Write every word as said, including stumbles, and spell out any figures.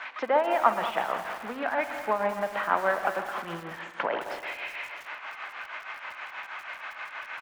Today on the show, we are exploring the power of a clean slate.